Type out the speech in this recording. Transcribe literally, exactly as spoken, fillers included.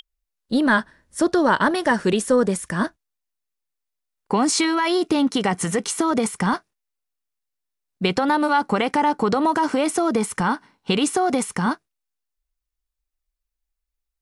今、外は雨が降りそうですか？今週はいい天気が続きそうですか？ベトナムはこれから子供が増えそうですか？減りそうですか？